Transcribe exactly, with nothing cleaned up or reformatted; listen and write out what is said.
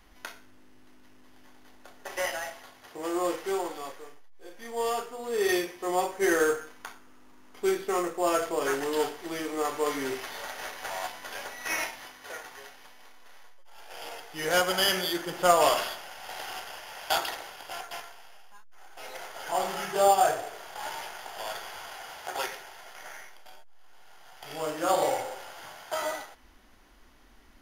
I did, I... I wasn't really feeling nothing. If you want to leave from up here, please turn on the flashlight and we will leave and not bug you. You have a name that you can tell us. How did you die? Like... You went yellow.